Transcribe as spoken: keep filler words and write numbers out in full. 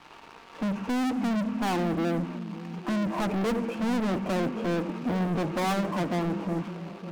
Conceived in Stanley, and had lived here located when the boy had entered.